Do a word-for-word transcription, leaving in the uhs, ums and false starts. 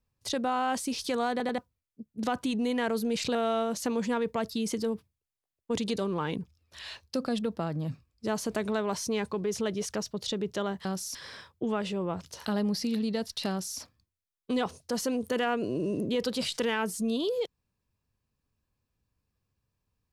třeba si chtěla dát dva týdny na rozmyšlení, se možná vyplatí si to pořídit online. To každopádně. Dá se takhle vlastně jakoby z hlediska spotřebitele čas uvažovat. Ale musíš hlídat čas. Jo, to jsem teda, je to těch čtrnáct dní.